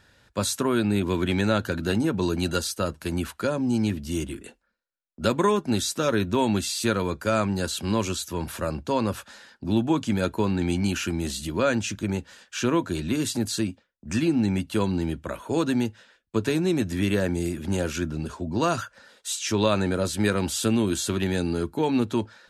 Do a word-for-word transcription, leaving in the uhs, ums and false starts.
построенные во времена, когда не было недостатка ни в камне, ни в дереве. Добротный старый дом из серого камня с множеством фронтонов, глубокими оконными нишами с диванчиками, широкой лестницей, длинными темными проходами, потайными дверями в неожиданных углах, с чуланами размером с иную современную комнату,